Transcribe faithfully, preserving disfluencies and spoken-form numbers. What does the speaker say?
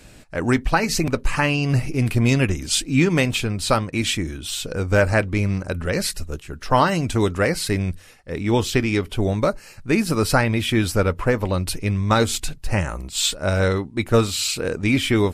Uh, replacing the pain in communities. You mentioned some issues uh, that had been addressed, that you're trying to address in uh, your city of Toowoomba. These are the same issues that are prevalent in most towns, uh, because uh, the issue of